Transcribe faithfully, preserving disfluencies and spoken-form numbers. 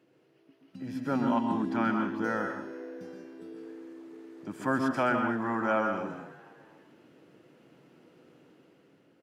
You spent a lot more time up there. The first time we rode out of the